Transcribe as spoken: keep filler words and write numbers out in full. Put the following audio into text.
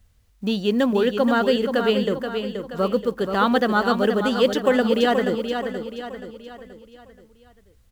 நீ இன்னும் ஒழுக்கமாக இருக்க வேண்டும். வகுப்புக்கு தாமதமாக வருவது ஏற்றுக்கொள்ள முடியாதது.